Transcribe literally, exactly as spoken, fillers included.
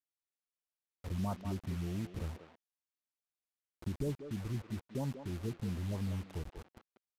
Формат летнего утра. Китайские брюки с самкой затем в главном корпусе.